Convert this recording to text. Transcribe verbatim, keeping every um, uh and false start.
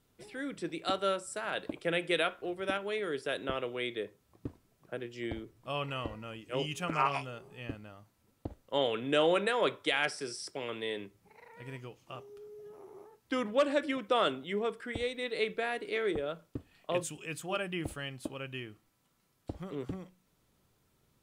through to the other side. Can I get up over that way, or is that not a way to... How did you... Oh, no, no. You, nope. you talking about on the... Yeah, no. Oh, no, and now a gas has spawned in. I gotta go up. Dude, what have you done? You have created a bad area. Of... It's, it's what I do, friends. What I do. Mm.